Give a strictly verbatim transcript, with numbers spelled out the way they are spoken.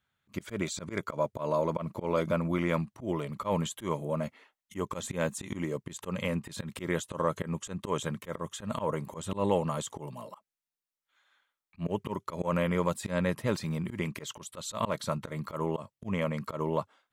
Fedissä virkavapaalla olevan kollegan William Poolin kaunis työhuone, joka sijaitsi yliopiston entisen kirjastorakennuksen toisen kerroksen aurinkoisella lounaiskulmalla. Muut nurkkahuoneeni ovat sijainneet Helsingin ydinkeskustassa Aleksanterin kadulla, Unionin kadulla